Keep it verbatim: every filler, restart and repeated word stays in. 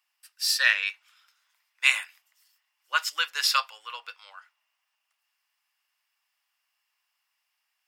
say, man, let's live this up a little bit more.